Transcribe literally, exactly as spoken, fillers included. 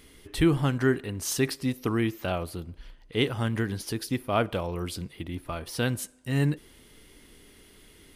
two hundred sixty-three thousand eight hundred sixty-five dollars and eighty-five cents in